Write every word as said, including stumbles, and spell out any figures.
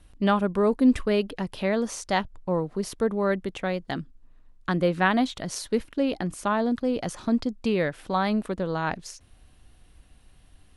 Not a broken twig, a careless step, or a whispered word betrayed them, and they vanished as swiftly and silently as hunted deer flying for their lives.